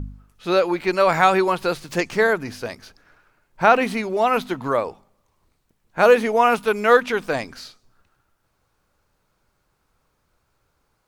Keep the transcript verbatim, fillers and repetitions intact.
so that we can know how he wants us to take care of these things. How does he want us to grow? How does he want us to nurture things?